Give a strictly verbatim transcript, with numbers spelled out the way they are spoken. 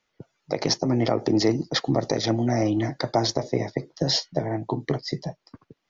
D'aquesta manera el pinzell es converteix en una eina capaç de fer efectes de gran complexitat.